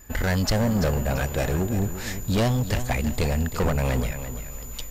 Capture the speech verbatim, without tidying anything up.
rancangan undang-undang atau R U U yang terkait dengan kewenangannya.